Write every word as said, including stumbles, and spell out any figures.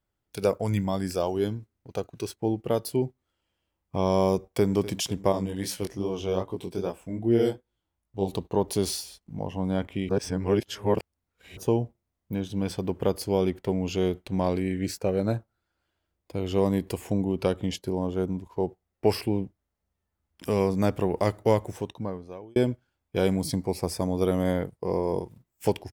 teda oni mali záujem o takúto spoluprácu. A ten dotyčný pán mi vysvetlil, že ako to teda funguje. Bol to proces možno nejakých desem hodín, než sme sa dopracovali k tomu, že to mali vystavené. Takže oni to fungujú takým štýlom, že jednoducho pošlú uh, najprv o akú fotku majú záujem. Ja im musím poslať samozrejme uh, fotku